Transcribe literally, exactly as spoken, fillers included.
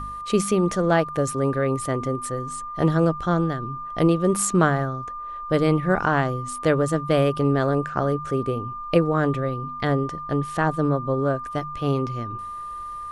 She seemed to like those lingering sentences, and hung upon them, and even smiled, but in her eyes there was a vague and melancholy pleading, a wandering and unfathomable look that pained him.